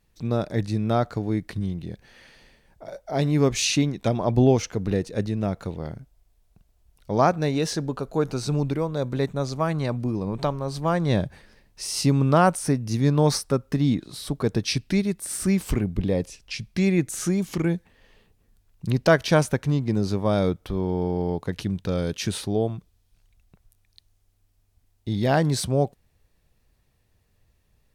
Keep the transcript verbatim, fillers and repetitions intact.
одинаковые книги. Они вообще не... Там обложка, блядь, одинаковая. Ладно, если бы какое-то замудренное, блядь, название было. Ну там название семнадцать девяносто три. Сука, это четыре цифры, блядь. четыре цифры. Не так часто книги называют о, каким-то числом. И я не смог